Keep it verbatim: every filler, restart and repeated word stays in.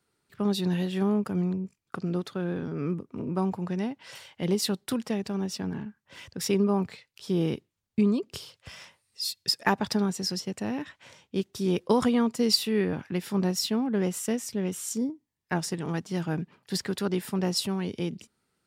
Dans une région comme, une, comme d'autres euh, banques qu'on connaît, elle est sur tout le territoire national. Donc c'est une banque qui est unique, appartenant à ses sociétaires, et qui est orientée sur les fondations, le S S, le S I. Alors c'est, on va dire, euh, tout ce qui est autour des fondations et, et